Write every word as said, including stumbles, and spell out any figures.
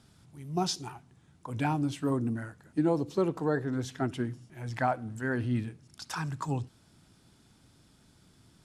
We must not go down this road in America. You know, the political record in this country has gotten very heated. It's time to cool it.